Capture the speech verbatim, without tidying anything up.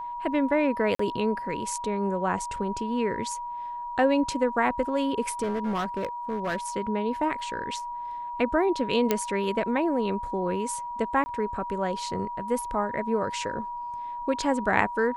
have been very greatly increased during the last twenty years, owing to the rapidly extended market for worsted manufacturers, a branch of industry that mainly employs the factory population of this part of Yorkshire, which has Bradford,